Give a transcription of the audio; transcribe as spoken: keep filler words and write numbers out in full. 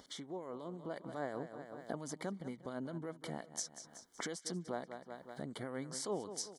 She wore a long black veil and was accompanied by a number of cats, dressed in black and carrying swords.